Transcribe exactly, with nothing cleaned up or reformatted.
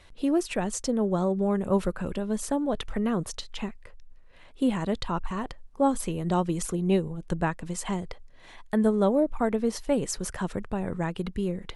He was dressed in a well-worn overcoat of a somewhat pronounced check. He had a top hat, glossy and obviously new, at the back of his head, and the lower part of his face was covered by a ragged beard.